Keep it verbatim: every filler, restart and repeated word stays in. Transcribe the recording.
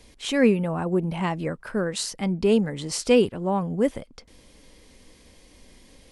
Sure you know I wouldn't have your curse and Damer's estate along with it.